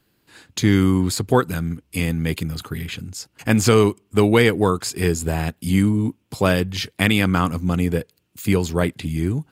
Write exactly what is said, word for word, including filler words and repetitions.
to support them in making those creations. And so the way it works is that you pledge any amount of money that feels right to you,